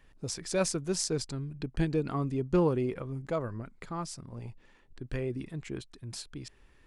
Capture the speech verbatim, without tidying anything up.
The success of this system depended on the ability of the government constantly to pay the interest in specie.